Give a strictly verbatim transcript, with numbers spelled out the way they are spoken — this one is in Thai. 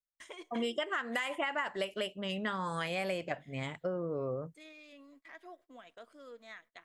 อันนี้ก็ทำได้แค่แบบเล็กๆน้อยๆอะไรแบบเนี้ยเออจริงถ้าถูกหวยก็คือเนี่ยกะ